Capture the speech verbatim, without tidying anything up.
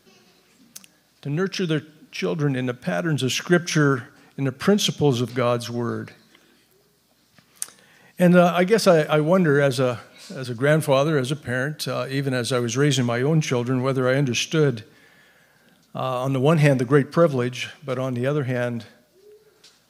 to nurture their children in the patterns of Scripture and the principles of God's Word. And uh, I guess I, I wonder, as a as a grandfather, as a parent, uh, even as I was raising my own children, whether I understood, uh, on the one hand, the great privilege, but on the other hand,